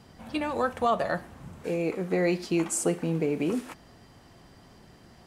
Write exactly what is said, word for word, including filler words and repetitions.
You know, it worked well there. A very cute sleeping baby.